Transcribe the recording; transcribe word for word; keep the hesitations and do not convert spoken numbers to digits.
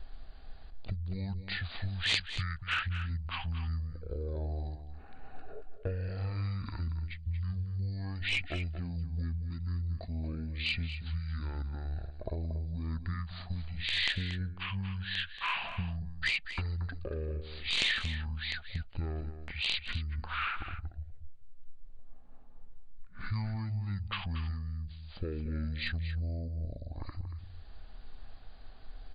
The words of her speech in the dream are, I and numerous other women and girls of Vienna are ready for the soldiers, troops, and officers without distinction. Hearing the dream follows a murmuring.